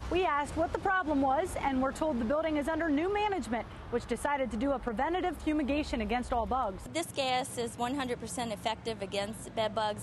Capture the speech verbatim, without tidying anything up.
We asked what the problem was, and we're told the building is under new management, which decided to do a preventative fumigation against all bugs. This gas is one hundred percent effective against bed bugs.